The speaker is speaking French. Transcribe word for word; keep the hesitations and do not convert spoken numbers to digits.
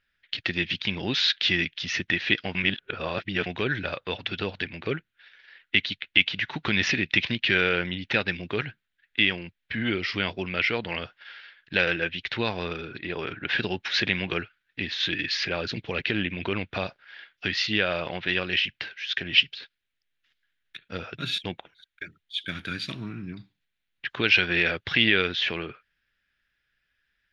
qui étaient des Vikings russes, qui, qui s'étaient fait en Arabie mongole, la horde d'or des Mongols, et qui, et qui du coup connaissaient les techniques euh, militaires des Mongols, et ont pu euh, jouer un rôle majeur dans la, la, la victoire euh, et euh, le fait de repousser les Mongols. Et c'est c'est la raison pour laquelle les Mongols n'ont pas réussi à envahir l'Égypte, jusqu'à l'Égypte. Euh, Ah, c'est donc, super, super intéressant, hein, dis donc. du coup, j'avais appris euh, sur le,